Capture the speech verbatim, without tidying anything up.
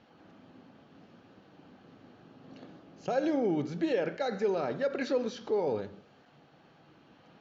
салют сбер как дела я пришел из школы